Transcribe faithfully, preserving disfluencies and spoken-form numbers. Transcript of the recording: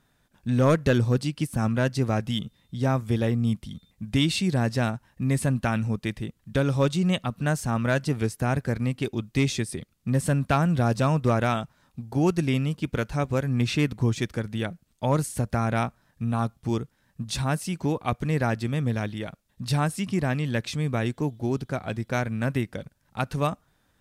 Lord Dalhousie की साम्राज्यवादी या विलय नीति। देशी राजा निसंतान होते थे। डलहौजी ने अपना साम्राज्य विस्तार करने के उद्देश्य से निसंतान राजाओं द्वारा गोद लेने की प्रथा पर निषेध घोषित कर दिया और सतारा, नागपुर, झांसी को अपने राज्य में मिला लिया। झांसी की रानी लक्ष्मीबाई को गोद का अधिकार न देकर अथवा